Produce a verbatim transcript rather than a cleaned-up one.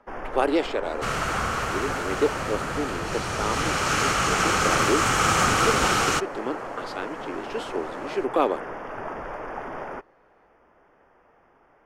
واریاہ شرارت مےٚ دوٚپ ٲخٕر وٕنکٮ۪س تام تِمن آسامہِ چیٖز چھِ سوزنہٕ نِش رُکاوان